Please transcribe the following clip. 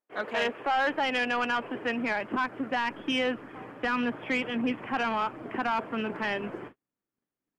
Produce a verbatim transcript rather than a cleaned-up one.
Okay. But as far as I know, no one else is in here. I talked to Zach. He is down the street, and he's cut off, cut off from the pen.